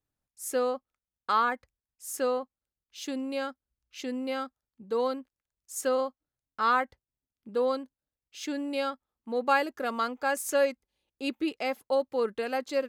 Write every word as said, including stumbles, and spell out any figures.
स आठ स शुन्य शुन्य दोन स आठ दोन शुन्य मोबायल क्रमांका सयत ईपीएफओ पोर्टलाचेर